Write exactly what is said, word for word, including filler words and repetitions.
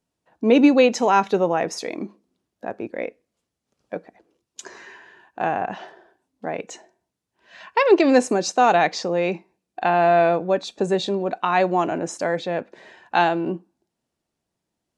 Maybe wait till after the live stream. That'd be great. Okay. Uh, right. I haven't given this much thought, actually. Uh, which position would I want on a starship? Um,